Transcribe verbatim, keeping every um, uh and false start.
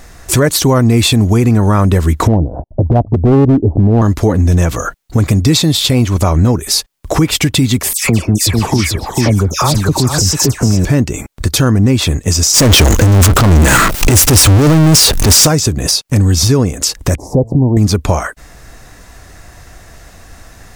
Threats to our nation waiting around every corner. Adaptability is more important than ever. When conditions change without notice, quick strategic thinking is crucial. And with obstacles consistently impending, determination is essential in overcoming them. It's this willingness, decisiveness, and resilience that sets Marines apart.